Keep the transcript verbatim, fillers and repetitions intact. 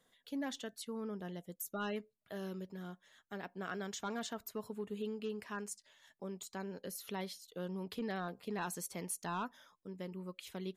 Kinderstation und dann Level zwei äh, mit einer, ab einer anderen Schwangerschaftswoche, wo du hingehen kannst und dann ist vielleicht äh, nur ein Kinder, Kinderassistenz da und wenn du wirklich verlegt